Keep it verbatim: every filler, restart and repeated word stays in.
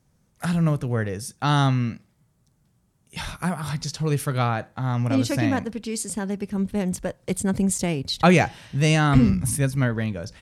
I don't know what the word is. Um, I, I just totally forgot um, what I was saying. You're talking about the producers, how they become friends, but it's nothing staged. Oh yeah, they um. see, that's where my brain goes.